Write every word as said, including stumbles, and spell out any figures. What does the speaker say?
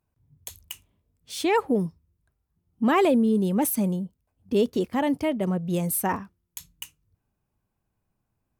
Shehu malami ne masani da yake karantar da mabiyansa.